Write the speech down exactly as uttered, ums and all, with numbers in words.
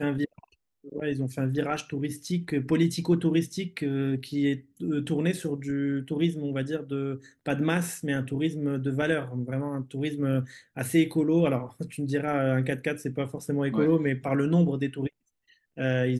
un virage, ouais, ils ont fait un virage touristique, euh, politico-touristique, euh, qui est euh, tourné sur du tourisme, on va dire, de, pas de masse, mais un tourisme de valeur, vraiment un tourisme assez écolo. Alors, tu me diras, un quatre-quatre, c'est pas forcément Ouais. écolo, mais par le nombre des touristes, euh,